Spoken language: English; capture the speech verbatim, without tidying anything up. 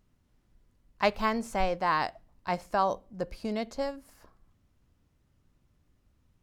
I can say that I felt the punitive